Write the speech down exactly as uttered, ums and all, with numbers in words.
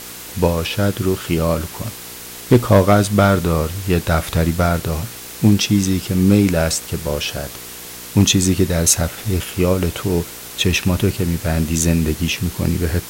باشد رو خیال کن. یه کاغذ بردار، یه دفتری بردار، اون چیزی که میل است که باشد، اون چیزی که در صفحه خیال تو چشماتو که میبندی زندگیش میکنی بهت